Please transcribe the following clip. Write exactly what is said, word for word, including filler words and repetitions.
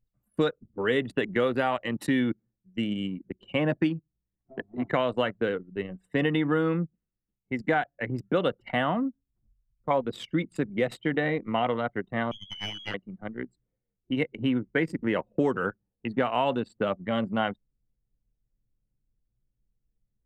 foot bridge that goes out into the the canopy that he calls like the the infinity room. He's got he's built a town called the Streets of Yesterday, modeled after towns in the nineteen hundreds. He he was basically a hoarder. He's got all this stuff, guns, knives,